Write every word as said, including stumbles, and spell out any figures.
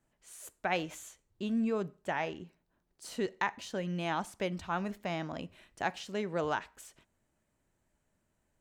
space in your day to actually now spend time with family, to actually relax.